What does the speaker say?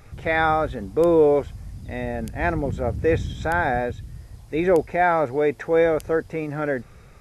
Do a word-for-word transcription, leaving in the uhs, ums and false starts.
cows and bulls and animals of this size. These old cows weigh twelve, thirteen hundred